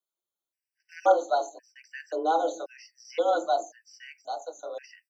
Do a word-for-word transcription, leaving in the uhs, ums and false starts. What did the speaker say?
One is less than six. Another solution. Zero is less than six. That's a solution.